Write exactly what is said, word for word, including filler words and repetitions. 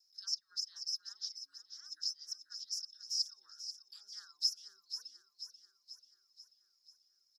Customer satisfaction matters. Purchase in store. And now save.